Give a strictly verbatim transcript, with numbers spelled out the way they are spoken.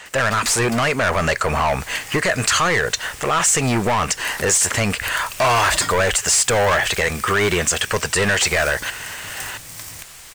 they're an absolute nightmare when they come home. You're getting tired. The last thing you want is to think, oh, I have to go out to the store, I have to get ingredients, I have to put the dinner together.